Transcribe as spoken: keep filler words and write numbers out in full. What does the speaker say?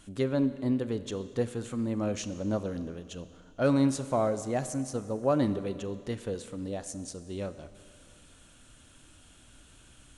A given individual differs from the emotion of another individual only insofar as the essence of the one individual differs from the essence of the other.